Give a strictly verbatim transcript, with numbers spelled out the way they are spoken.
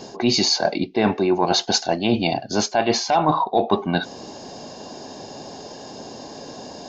кризиса и темпы его распространения застали самых опытных